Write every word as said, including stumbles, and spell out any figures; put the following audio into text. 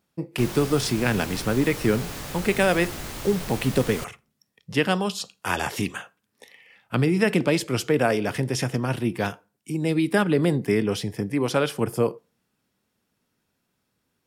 que todo siga en la misma dirección, aunque cada vez un poquito peor. Llegamos a la cima. A medida que el país prospera y la gente se hace más rica, inevitablemente los incentivos al esfuerzo